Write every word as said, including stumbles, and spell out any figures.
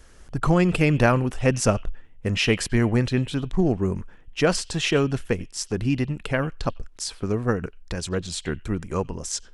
The coin came down with heads up, and Shakespeare went into the pool room just to show the fates that he didn't care twopence for the verdict as registered through the obelus.